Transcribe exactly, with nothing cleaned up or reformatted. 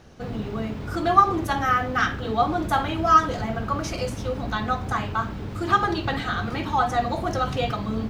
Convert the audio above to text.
นี้เว้ยคือไม่ว่ามึงจะงานหนักหรือว่ามึงจะไม่ว่างหรืออะไรมันก็ไม่ใช่ excuse ของการนอกใจปะคือถ้ามันมีปัญหามันไม่พอใจมันก็ควรจะมาเคลียร์กับมึง